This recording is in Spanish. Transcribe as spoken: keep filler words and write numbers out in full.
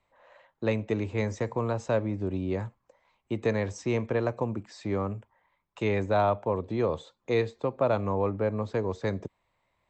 la inteligencia con la sabiduría y tener siempre la convicción que es dada por Dios. Esto para no volvernos egocéntricos